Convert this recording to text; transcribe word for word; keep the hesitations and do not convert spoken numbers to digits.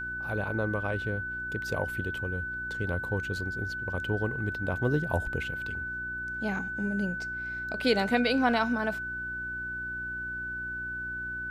alle anderen Bereiche gibt es ja auch viele tolle Trainer, Coaches und Inspiratoren und mit denen darf man sich auch beschäftigen. Ja, unbedingt. Okay, dann können wir irgendwann ja auch mal eine